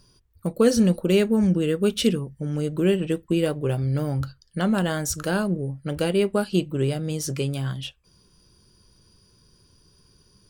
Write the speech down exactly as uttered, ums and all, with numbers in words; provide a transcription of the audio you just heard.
Okwezi nikureebwa omu bwire bw'ekiro omu iguru ririkwiragura munonga n'amaranzi gaagwo nigareebwa ahaiguru y'amaizi g'enyanja.